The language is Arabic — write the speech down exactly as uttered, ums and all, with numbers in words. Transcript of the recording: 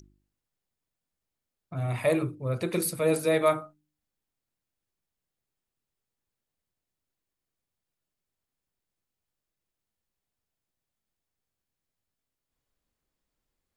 آه حلو، ورتبت السفرية ازاي بقى؟